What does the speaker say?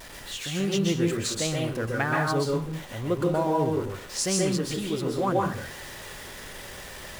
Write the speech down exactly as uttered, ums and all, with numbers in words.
Strange niggers were staying with their mouths open and looking all over, same as if he was a wonder.